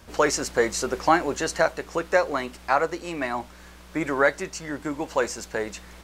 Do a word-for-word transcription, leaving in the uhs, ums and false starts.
Places page. So the client will just have to click that link out of the email, be directed to your Google Places page,